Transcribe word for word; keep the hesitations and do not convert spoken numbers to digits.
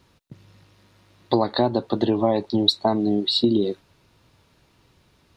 Блокада подрывает неустанные усилия